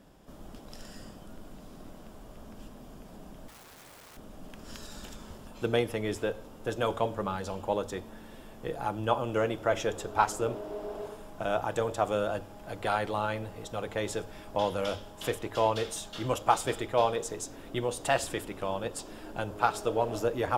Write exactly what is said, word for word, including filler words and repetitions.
The main thing is that there's no compromise on quality. I'm not under any pressure to pass them. Uh, I don't have a, a, a guideline. It's not a case of, oh, there are fifty cornets, you must pass fifty cornets. It's, you must test fifty cornets and pass the ones that you're happy